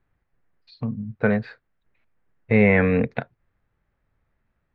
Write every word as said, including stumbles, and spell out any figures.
Son tres. Em,